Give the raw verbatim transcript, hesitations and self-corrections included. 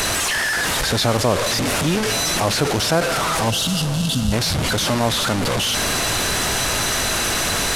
sacerdot, i al seu costat els dos homes més, que són els cantors.